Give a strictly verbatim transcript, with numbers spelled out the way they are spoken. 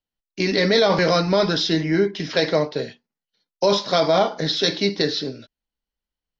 Il aimait l'environnement de ces lieux qu'il fréquentait, Ostrava et Suchý Těšín.